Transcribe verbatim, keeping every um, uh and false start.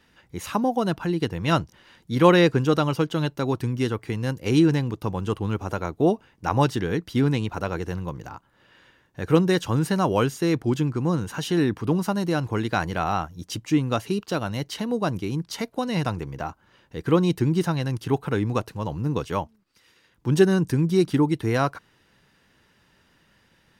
삼억 원에 팔리게 되면 일월에 근저당을 설정했다고 등기에 적혀있는 A은행부터 먼저 돈을 받아가고 나머지를 B은행이 받아가게 되는 겁니다. 그런데 전세나 월세의 보증금은 사실 부동산에 대한 권리가 아니라 이 집주인과 세입자 간의 채무관계인 채권에 해당됩니다. 그러니 등기상에는 기록할 의무 같은 건 없는 거죠. 문제는 등기에 기록이 돼야